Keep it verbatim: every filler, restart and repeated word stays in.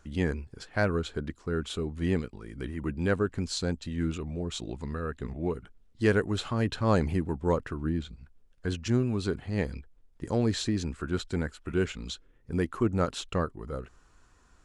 begin, as Hatteras had declared so vehemently that he would never consent to use a morsel of American wood. Yet it was high time he were brought to reason. As June was at hand, the only season for distant expeditions, and they could not start without it.